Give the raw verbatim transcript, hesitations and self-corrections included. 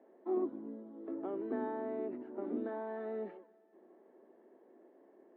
All night, all night.